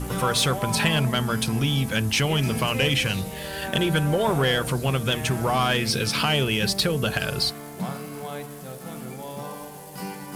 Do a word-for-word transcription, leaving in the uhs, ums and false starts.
for a Serpent's Hand member to leave and join the Foundation, and even more rare for one of them to rise as highly as Tilda has.